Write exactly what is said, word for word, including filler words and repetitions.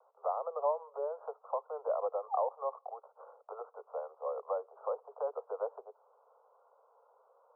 warmen Raum wählen fürs Trocknen, der aber dann auch noch gut belüftet sein soll, weil die Feuchtigkeit aus der Wäsche geht